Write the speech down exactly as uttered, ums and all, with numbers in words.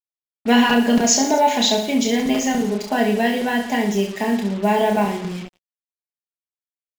bahabwa amasomo abafasha kwinjira neza mu butwari bari batangiye kandi ubu barabanye